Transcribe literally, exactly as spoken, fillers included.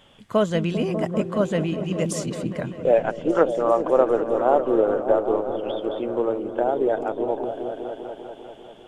Cosa vi lega e cosa vi diversifica? Eh, a Tsipras non ho ancora perdonato di aver dato il suo simbolo in Italia ad uno